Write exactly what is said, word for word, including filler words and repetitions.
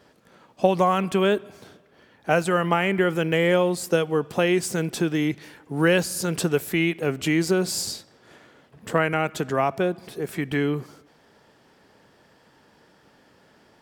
Hold on to it as a reminder of the nails that were placed into the wrists and to the feet of Jesus. Try not to drop it. If you do,